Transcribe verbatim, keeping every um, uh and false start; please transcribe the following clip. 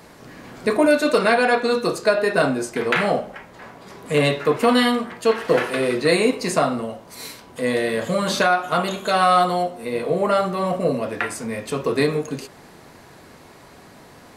でこれをちょっと長らくずっと使ってたんですけども、えー、っと去年ちょっと、えー、ジェイエイチ さんの、えー、本社アメリカの、えー、オーランドの方までですねちょっと出向く